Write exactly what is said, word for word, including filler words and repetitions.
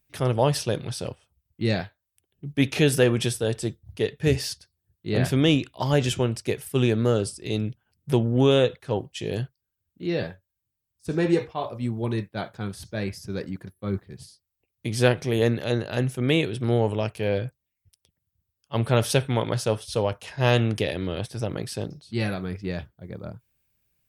kind of isolate myself. Yeah. Because they were just there to get pissed. Yeah. And for me, I just wanted to get fully immersed in the work culture. Yeah. So maybe a part of you wanted that kind of space so that you could focus. Exactly. And and, and for me, it was more of like a, I'm kind of separating myself so I can get immersed, if that makes sense. Yeah, that makes, yeah, I get that.